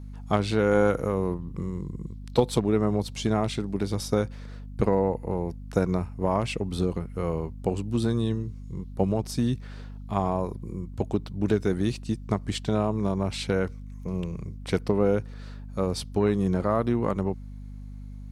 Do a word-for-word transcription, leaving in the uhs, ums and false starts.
a že to, co budeme moct přinášet, bude zase pro ten váš obzor povzbuzením, pomocí, a pokud budete vy chtít, napište nám na naše chatové spojení na rádiu, anebo